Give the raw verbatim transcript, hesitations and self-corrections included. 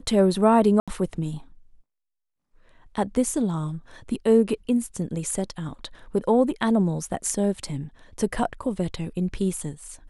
Otto's riding off with me." At this alarm, the ogre instantly set out, with all the animals that served him, to cut Corvetto in pieces.